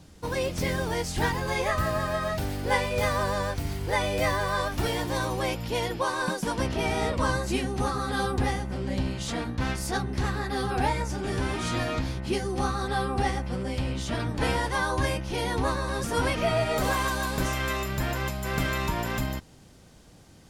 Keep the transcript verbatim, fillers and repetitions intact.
All we do is try to lay up, lay up, lay up. We're the wicked ones, the wicked ones. You want a revelation, some kind of resolution. You want a revelation. We're the wicked ones, the wicked ones.